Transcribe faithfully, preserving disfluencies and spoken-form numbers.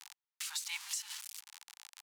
Forstemmelse.